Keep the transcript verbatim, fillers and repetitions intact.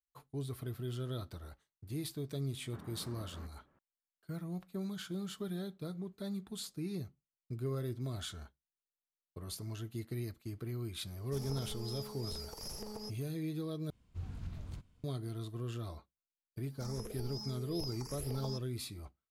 в кузов рефрижератора. Действуют они четко и слаженно. «Коробки в машину швыряют так, будто они пустые», — говорит Маша. «Просто мужики крепкие и привычные, вроде нашего завхоза. Я видел одну бумагой разгружал. Три коробки друг на друга и погнал рысью.